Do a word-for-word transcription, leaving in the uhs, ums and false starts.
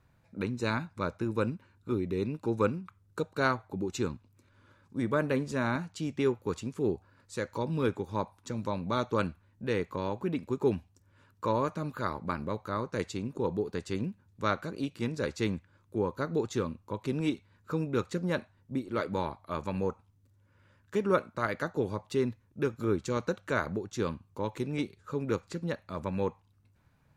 đánh giá và tư vấn gửi đến cố vấn cấp cao của Bộ trưởng. Ủy ban đánh giá chi tiêu của Chính phủ sẽ có mười cuộc họp trong vòng ba tuần để có quyết định cuối cùng. Có tham khảo bản báo cáo tài chính của Bộ Tài chính và các ý kiến giải trình của các bộ trưởng có kiến nghị không được chấp nhận bị loại bỏ ở vòng một. Kết luận tại các cuộc họp trên được gửi cho tất cả bộ trưởng có kiến nghị không được chấp nhận ở vòng một.